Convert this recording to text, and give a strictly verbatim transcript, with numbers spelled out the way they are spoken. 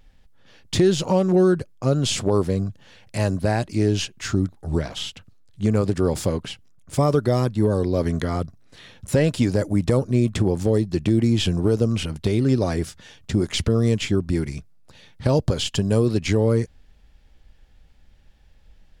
'Tis onward, unswerving, and that is true rest. You know the drill, folks. Father God, you are a loving God. Thank you that we don't need to avoid the duties and rhythms of daily life to experience your beauty. Help us to know the joy